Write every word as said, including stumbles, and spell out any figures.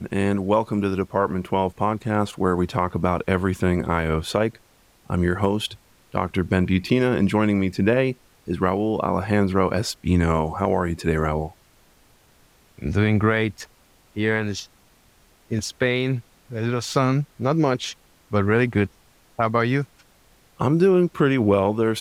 And welcome to the Department twelve podcast, where we talk about everything I O Psych. I'm your host, Doctor Ben Butina, and joining me today is Raul Alejandro Espino. How are you today, Raul? I'm doing great here in, in Spain. A little sun, not much, but really good. How about you? I'm doing pretty well. There's